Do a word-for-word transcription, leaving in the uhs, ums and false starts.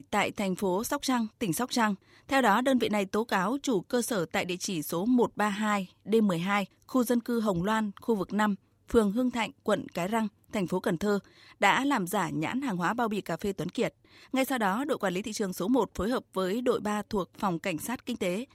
tại thành phố Sóc Trăng, tỉnh Sóc Trăng. Theo đó, đơn vị này tố cáo chủ cơ sở tại địa chỉ số một ba hai D mười hai, khu dân cư Hồng Loan, khu vực năm, phường Hưng Thạnh, quận Cái Răng, thành phố Cần Thơ đã làm giả nhãn hàng hóa bao bì cà phê Tuấn Kiệt. Ngay sau đó, đội quản lý thị trường số một phối hợp với đội ba thuộc Phòng Cảnh sát Kinh tế